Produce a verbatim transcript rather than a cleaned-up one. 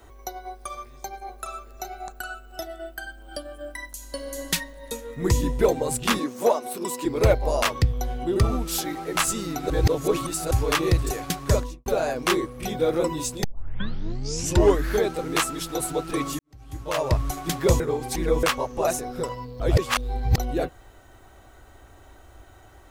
Мы ебем мозги вам с русским рэпом. Мы лучшие эм си, но есть на планете. Как читаем, мы пидорам не сни. Свой хейтер, мне смешно смотреть ебало. Ты говорил, тиров попасен, а я... я...